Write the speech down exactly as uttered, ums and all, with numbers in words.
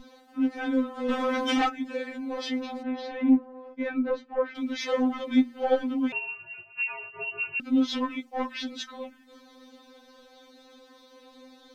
We kind of are happy day in Washington, D C And this portion of the show will be following the week. The Missouri Corrections School.